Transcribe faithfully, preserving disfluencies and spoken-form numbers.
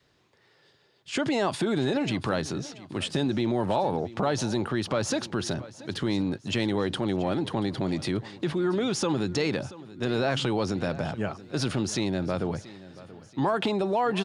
Stripping out food and energy prices, which tend to be more volatile, prices increased by six percent between January twenty-one and twenty twenty-two. If we remove some of the data, then it actually wasn't that bad. Yeah. This is from C N N, by the way. Marking the largest